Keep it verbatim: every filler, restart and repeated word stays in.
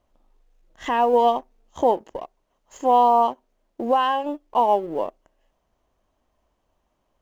have hope for one of